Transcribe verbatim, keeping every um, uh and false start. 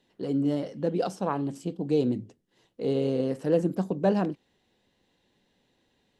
لان ده بيأثر على نفسيته جامد. آه، فلازم تاخد بالها من